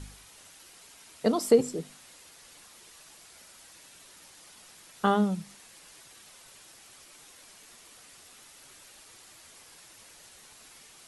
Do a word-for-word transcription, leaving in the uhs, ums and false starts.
Eu não sei se. Ah,